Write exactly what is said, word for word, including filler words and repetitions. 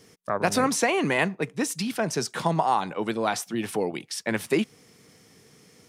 Robert That's Wright. What I'm saying, man. Like, this defense has come on over the last three to four weeks. And if they